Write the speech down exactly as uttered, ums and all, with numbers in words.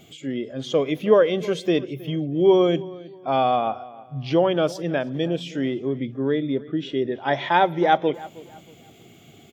ministry. And so if you are interested, if you would uh, join us in that ministry, it would be greatly appreciated. I have the application